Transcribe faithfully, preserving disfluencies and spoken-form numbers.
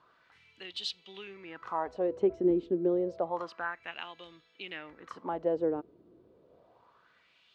It just blew me apart. So It Takes a Nation of Millions to Hold Us Back, that album, you know, it's my desert.